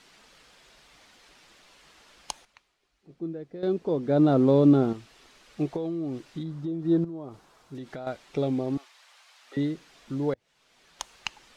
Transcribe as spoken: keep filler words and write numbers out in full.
Ukundeke nko Ghana lona nko ngun ijenvie noa lika klamam be lue.